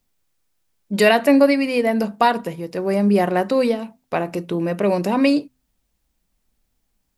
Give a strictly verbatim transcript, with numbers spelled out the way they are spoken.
Yo la tengo dividida en dos partes. Yo te voy a enviar la tuya para que tú me preguntes a mí.